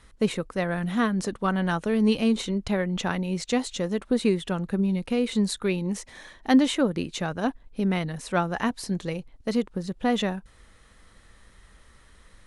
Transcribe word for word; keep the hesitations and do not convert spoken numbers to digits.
They shook their own hands at one another in the ancient Terran Chinese gesture that was used on communication screens, and assured each other, Jimenez rather absently, that it was a pleasure.